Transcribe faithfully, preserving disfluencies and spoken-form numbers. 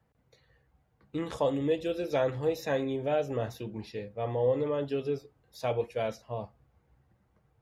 این خانومه جز زنهای سنگین وزن محسوب میشه و مامان من جز سبک وزنها.